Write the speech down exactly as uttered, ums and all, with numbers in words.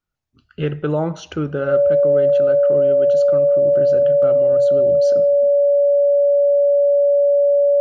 It belongs to the Pecos Range electorate which is currently represented by Maurice Williamson.